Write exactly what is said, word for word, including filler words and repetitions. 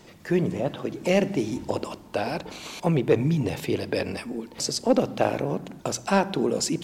könyvet, hogy erdélyi adattár, amiben mindenféle benne volt. Ez az adattárat az A-tól az